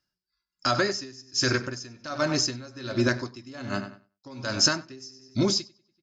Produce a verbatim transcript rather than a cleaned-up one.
A veces se representaban escenas de la vida cotidiana, con danzantes, música